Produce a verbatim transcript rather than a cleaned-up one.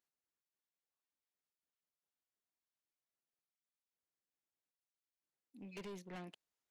Gris blanco.